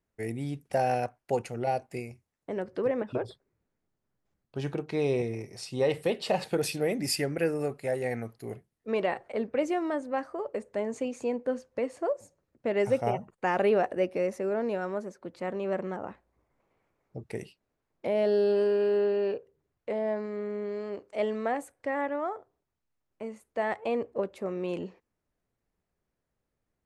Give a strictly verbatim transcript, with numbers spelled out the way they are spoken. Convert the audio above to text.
Verita, pocholate. ¿En octubre mejor? Pues yo creo que sí hay fechas, pero si no hay en diciembre, dudo que haya en octubre. Mira, el precio más bajo está en seiscientos pesos, pero es de que Ajá, hasta arriba, de que de seguro ni vamos a escuchar ni ver nada. ok. El, em, el más caro está en ocho mil.